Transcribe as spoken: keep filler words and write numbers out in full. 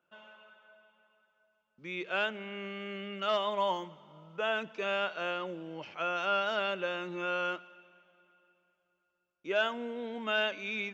بأن ربك أوحى لها يومئذ